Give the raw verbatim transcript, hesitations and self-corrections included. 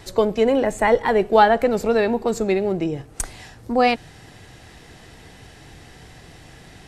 contienen la sal adecuada que nosotros debemos consumir en un día? Bueno.